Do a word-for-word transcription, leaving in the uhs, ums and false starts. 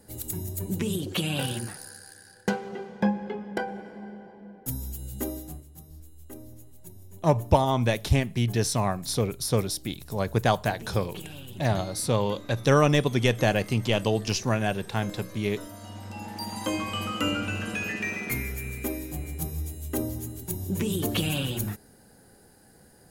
B-Game. A bomb that can't be disarmed, so to, so to speak, like without that code. Uh, so if they're unable to get that, I think, yeah, they'll just run out of time to be... B-Game.